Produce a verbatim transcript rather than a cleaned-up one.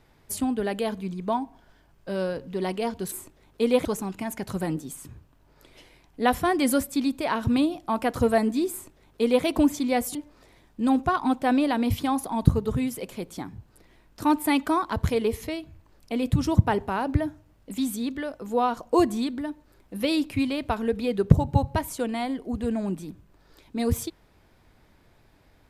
de la guerre du Liban, euh, de la guerre de et les soixante-quinze quatre-vingt-dix. La fin des hostilités armées en quatre-vingt-dix et les réconciliations n'ont pas entamé la méfiance entre druzes et chrétiens. trente-cinq ans après les faits, elle est toujours palpable, visible, voire audible, véhiculée par le biais de propos passionnels ou de non-dits, mais aussi